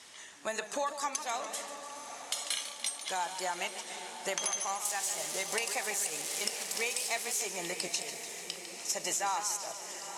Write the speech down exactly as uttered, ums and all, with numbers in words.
When the pork comes out, God damn it, they break off that head. They break everything. They break everything in the kitchen. It's a disaster.